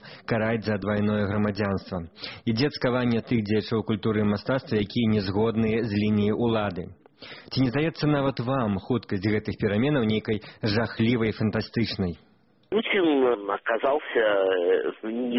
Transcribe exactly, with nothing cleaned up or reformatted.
караць за двайное грамадзянства і дзе цкаванне тых дзеячоў культуры і мастацтва, якія не згодныя з лініяй улады. Ці не здаецца нават вам хуткасць гэтых пераменаў нейкай жахлівай, фантастычнай? Путин оказался